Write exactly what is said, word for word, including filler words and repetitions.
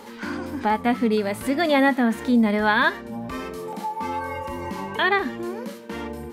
バタフリーはすぐにあなたを好きになるわ。あら、